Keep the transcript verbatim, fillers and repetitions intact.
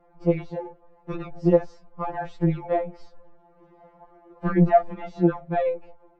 that exists on our street banks. For a definition of bank,